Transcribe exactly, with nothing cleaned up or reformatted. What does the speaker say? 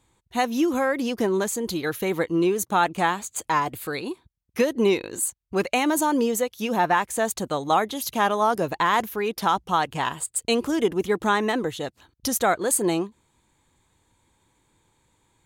Have you heard you can listen to your favorite news podcasts ad-free? Good news. With Amazon Music, you have access to the largest catalog of ad-free top podcasts included with your Prime membership. To start listening,